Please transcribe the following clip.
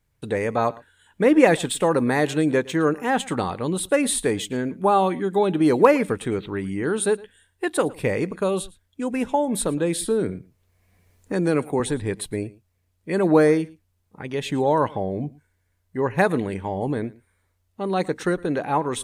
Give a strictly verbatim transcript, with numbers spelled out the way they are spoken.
today about maybe I should start imagining that you're an astronaut on the space station, and while you're going to be away for two or three years, it, it's okay because you'll be home someday soon. And then, of course, it hits me. In a way, I guess you are home, your heavenly home, and unlike a trip into outer